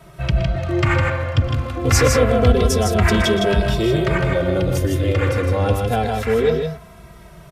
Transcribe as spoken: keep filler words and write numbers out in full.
What's up, everybody? It's Afro D J Mac here. We got another free Ableton Live pack for you.